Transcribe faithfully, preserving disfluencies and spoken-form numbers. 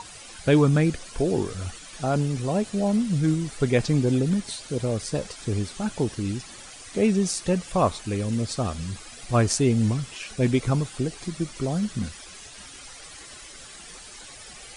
They were made poorer, and like one who, forgetting the limits that are set to his faculties, gazes steadfastly on the sun, by seeing much they become afflicted with blindness.